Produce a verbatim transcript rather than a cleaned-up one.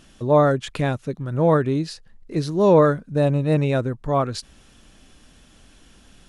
large Catholic minorities is lower than in any other Protestant.